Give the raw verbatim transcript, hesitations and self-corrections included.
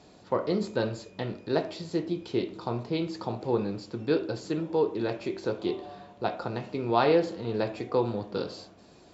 For instance, an electricity kit contains components to build a simple electric circuit, like connecting wires and electrical motors.